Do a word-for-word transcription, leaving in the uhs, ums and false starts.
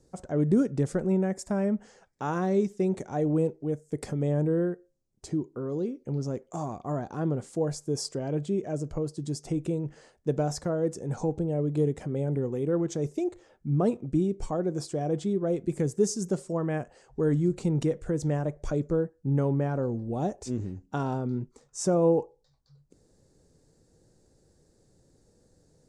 I would do it differently next time. I think I went with the commander too early and was like, oh, all right, I'm going to force this strategy, as opposed to just taking the best cards and hoping I would get a commander later, which I think might be part of the strategy, right? Because this is the format where you can get Prismatic Piper no matter what. Mm-hmm. Um, so